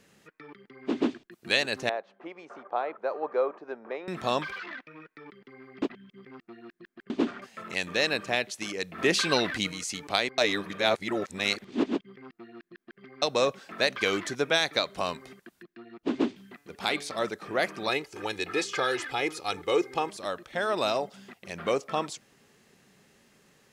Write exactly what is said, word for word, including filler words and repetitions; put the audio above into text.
Then attach P V C pipe that will go to the main pump. And then attach the additional P V C pipe elbow that go to the backup pump. The pipes are the correct length when the discharge pipes on both pumps are parallel and both pumps